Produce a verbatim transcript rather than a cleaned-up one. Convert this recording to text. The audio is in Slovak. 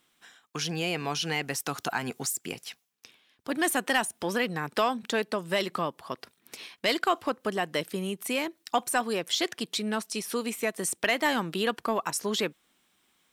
Už nie je možné bez tohto ani uspieť. Poďme sa teraz pozrieť na to, čo je to veľkoobchod. Veľkoobchod podľa definície obsahuje všetky činnosti súvisiace s predajom výrobkov a služieb.